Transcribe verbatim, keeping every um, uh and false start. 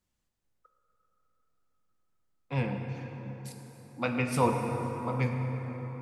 เออมันเป็นโซนมันเป็น